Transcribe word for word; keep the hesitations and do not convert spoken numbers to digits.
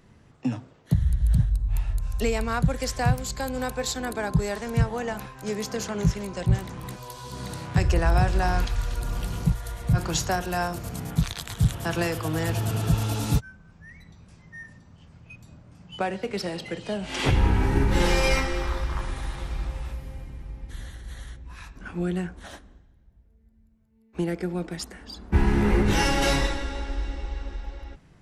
No. Le llamaba porque estaba buscando una persona para cuidar de mi abuela y he visto su anuncio en internet. Hay que lavarla, acostarla, darle de comer. Parece que se ha despertado. Abuela, mira qué guapa estás.